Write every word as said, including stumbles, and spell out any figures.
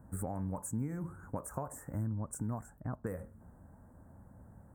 on what's new, what's hot, and what's not out there.